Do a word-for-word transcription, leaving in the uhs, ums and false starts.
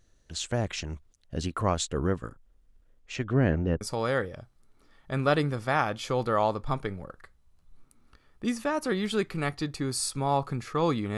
satisfaction as he crossed the river, chagrined at this whole area, and letting the V A D shoulder all the pumping work. These V A Ds are usually connected to a small control unit